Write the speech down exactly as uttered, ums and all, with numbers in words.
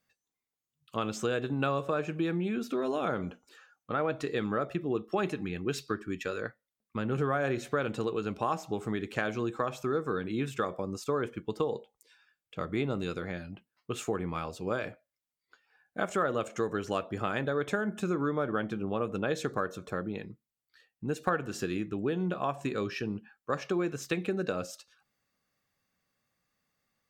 Honestly, I didn't know if I should be amused or alarmed. When I went to Imra, people would point at me and whisper to each other. My notoriety spread until it was impossible for me to casually cross the river and eavesdrop on the stories people told. Tarbeen, on the other hand, was forty miles away. After I left Drover's lot behind, I returned to the room I'd rented in one of the nicer parts of Tarbeen. In this part of the city, the wind off the ocean brushed away the stink and the dust,